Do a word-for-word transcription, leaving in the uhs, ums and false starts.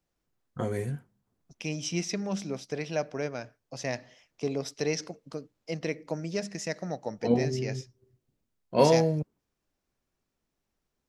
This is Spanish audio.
A ver. Que hiciésemos los tres la prueba. O sea, que los tres, co- co- entre comillas, que sea como Oh, competencias. O sea, oh,